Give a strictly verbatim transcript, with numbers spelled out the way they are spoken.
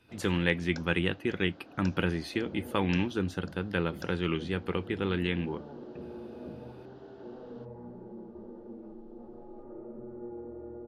Utilitza un lèxic variat i ric, amb precisió i fa un ús encertat de la fraseologia pròpia de la llengua.